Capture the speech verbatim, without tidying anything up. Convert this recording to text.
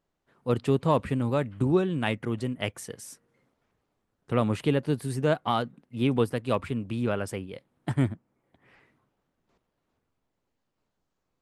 और चौथा ऑप्शन होगा डुअल नाइट्रोजन एक्सेस। थोड़ा मुश्किल है तो तू सीधा आ, ये भी बोलता कि ऑप्शन बी वाला सही है।